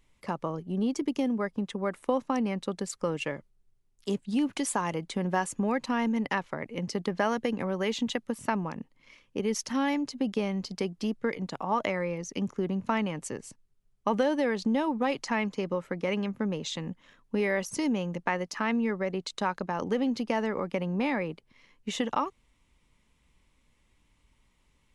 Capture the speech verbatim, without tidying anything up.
Couple, you need to begin working toward full financial disclosure. If you've decided to invest more time and effort into developing a relationship with someone, it is time to begin to dig deeper into all areas, including finances. Although there is no right timetable for getting information, we are assuming that by the time you're ready to talk about living together or getting married, you should all